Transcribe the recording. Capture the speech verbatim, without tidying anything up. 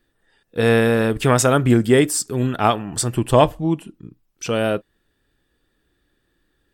که مثلا بیل گیتس اون مثلا تو تاپ بود، شاید